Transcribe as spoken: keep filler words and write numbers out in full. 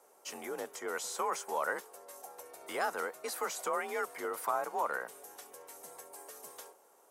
unit to your source water. The other is for storing your purified water.